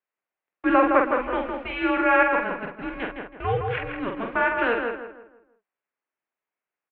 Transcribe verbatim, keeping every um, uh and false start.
เวลาฝันสนุกตีแรกกำลังจะขึ้นเนี่ยลูกคันเหงือกมากๆเลย